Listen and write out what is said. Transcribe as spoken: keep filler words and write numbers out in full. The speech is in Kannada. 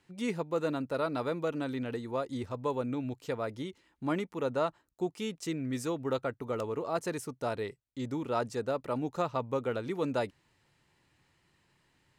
ಸುಗ್ಗಿ ಹಬ್ಬದ ನಂತರ ನವೆಂಬರ್ನಲ್ಲಿ ನಡೆಯುವ ಈ ಹಬ್ಬವನ್ನು ಮುಖ್ಯವಾಗಿ ಮಣಿಪುರದ ಕುಕೀ-ಚಿನ್-ಮಿಜ಼ೋ ಬುಡಕಟ್ಟುಗಳವರು ಆಚರಿಸುತ್ತಾರೆ, ಇದು ರಾಜ್ಯದ ಪ್ರಮುಖ ಹಬ್ಬಗಳಲ್ಲಿ ಒಂದಾಗಿದೆ.